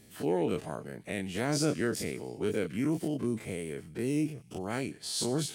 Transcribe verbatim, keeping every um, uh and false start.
floral department and jazz up your table with a beautiful bouquet of big, bright, source